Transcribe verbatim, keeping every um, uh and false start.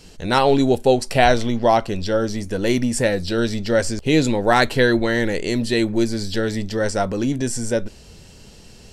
And not only were folks casually rocking jerseys, the ladies had jersey dresses. Here's Mariah Carey wearing an M J Wizards jersey dress. I believe this is at the